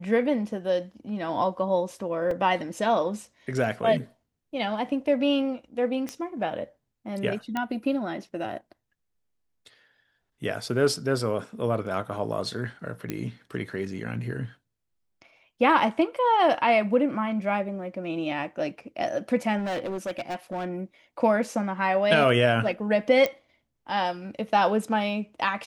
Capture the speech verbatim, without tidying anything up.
driven to the, you know, alcohol store by themselves. Exactly. But, you know, I think they're being they're being smart about it, and yeah. they should not be penalized for that. Yeah, so there's there's a, a lot of the alcohol laws are, are pretty pretty crazy around here. Yeah, I think uh, I wouldn't mind driving like a maniac, like uh, pretend that it was like an F one course on the highway. Oh yeah. Like rip it. Um, if that was my action.